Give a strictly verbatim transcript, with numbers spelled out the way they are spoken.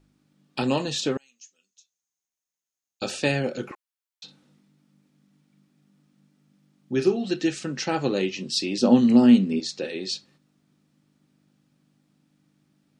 An honest arrangement, a fair agreement. With all the different travel agencies online these days,